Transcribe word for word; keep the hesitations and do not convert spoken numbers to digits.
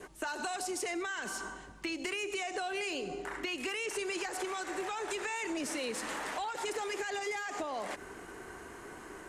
θα δώσει σε εμάς την τρίτη εντολή, την κρίσιμη για σχηματισμών κυβέρνησης, όχι στο Μιχαλολιάκο.